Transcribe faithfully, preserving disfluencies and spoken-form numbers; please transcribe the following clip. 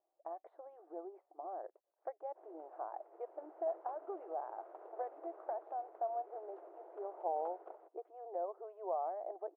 Actually really smart. Forget being hot. Give them that ugly laugh. Ready to crush on someone who makes you feel whole? If you know who you are and what